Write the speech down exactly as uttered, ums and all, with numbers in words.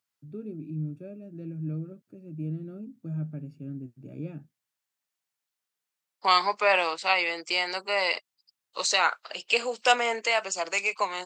cultura y, y muchos de, las- de los logros que se tienen hoy, pues aparecieron desde allá. Juanjo, pero, o sea, yo entiendo que, o sea, es que justamente a pesar de que come-